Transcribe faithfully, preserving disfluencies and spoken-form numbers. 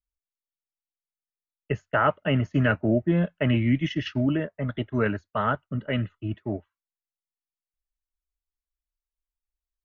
Es gab eine Synagoge, eine jüdische Schule, ein rituelles Bad und einen Friedhof.